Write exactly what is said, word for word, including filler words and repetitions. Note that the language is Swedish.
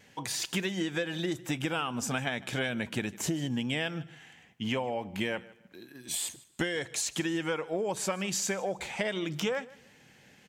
Jag skriver lite grann såna här kröniker i tidningen. Jag eh, spökskriver Åsa, Nisse och Helge.